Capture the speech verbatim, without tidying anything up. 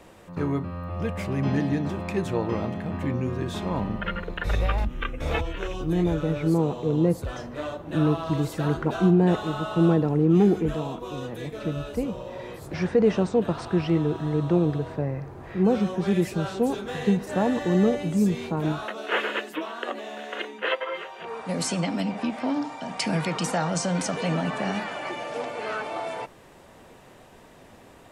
There were literally millions of kids all around the country who knew this song. Mon engagement est net, mais qu'il est sur le plan humain et beaucoup moins dans les mots et dans l'actualité. Je fais des chansons parce que j'ai le, le don de le faire. Moi, je faisais des chansons d'une femme au nom d'une femme. Never seen that many people, two hundred fifty thousand, something like that.